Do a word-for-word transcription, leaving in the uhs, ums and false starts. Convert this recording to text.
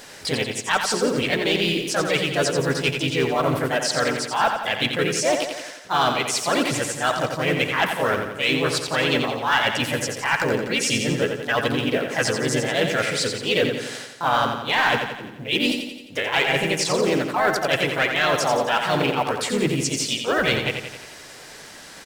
opportunities. Absolutely, and maybe someday he does overtake D J Wonnum for that starting spot. That'd be pretty sick. Um, it's funny because it's not the plan they had for him. They were playing him a lot at defensive tackle in preseason, but now the need has arisen at edge rusher, so they need him. Um, yeah, maybe. I, I think it's totally in the cards, but I think right now it's all about how many opportunities is he earning.